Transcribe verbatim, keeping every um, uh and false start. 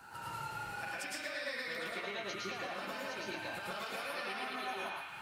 Chica, chica, chica, chica.